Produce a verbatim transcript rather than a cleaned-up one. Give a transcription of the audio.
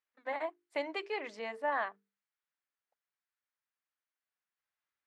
Ve seni de göreceğiz ha.